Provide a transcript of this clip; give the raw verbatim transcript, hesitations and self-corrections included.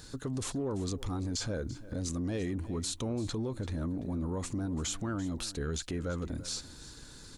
look of the floor was upon his head, as the maid, who had stolen to look at him when the rough men were swearing upstairs, gave evidence.